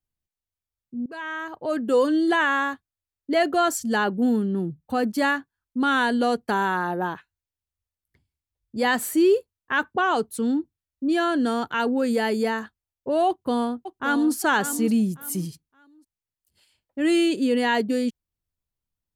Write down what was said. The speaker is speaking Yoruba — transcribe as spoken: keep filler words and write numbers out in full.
Gba odò ńlá Lagos Lagoon kọjá máa lọ tààrà. Yà sí apá ọ̀tún ní ọ̀nà Àwóyàyà ọ̀kan Amusa Síríìtì. Rin ìrìn àjò